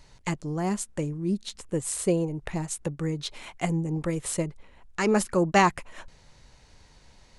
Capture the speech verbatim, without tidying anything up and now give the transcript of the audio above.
At last they reached the Seine and passed the bridge, and then Braith said, "I must go back."